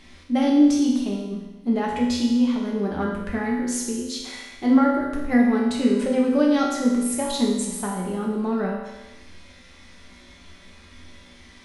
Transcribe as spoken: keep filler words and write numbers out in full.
Then tea came, and after tea Helen went on preparing her speech, and Margaret prepared one too, for they were going out to a discussion society on the morrow.